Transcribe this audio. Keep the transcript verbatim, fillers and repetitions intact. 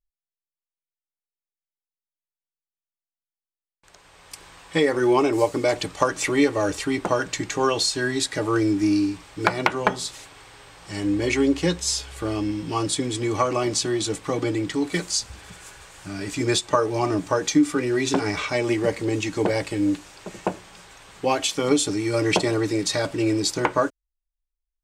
Hey everyone, and welcome back to part three of our three-part tutorial series covering the mandrels and measuring kits from Monsoon's new Hardline series of pro bending toolkits. Uh, if you missed part one or part two for any reason, I highly recommend you go back and watch those so that you understand everything that's happening in this third part.